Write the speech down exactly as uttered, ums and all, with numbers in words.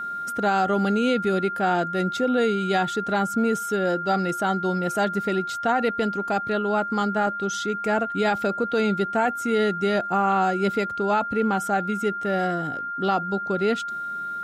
Ministra României, Viorica Dăncilă, i-a și transmis doamnei Sandu un mesaj de felicitare pentru că a preluat mandatul și chiar i-a făcut o invitație de a efectua prima sa vizită la București.